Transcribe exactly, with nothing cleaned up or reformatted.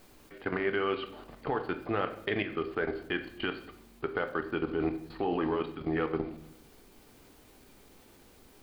tomatoes. Of course, it's not any of those things. It's just the peppers that have been slowly roasted in the oven.